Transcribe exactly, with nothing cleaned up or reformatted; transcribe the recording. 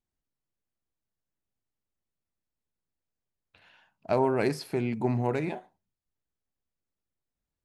أول رئيس في الجمهورية.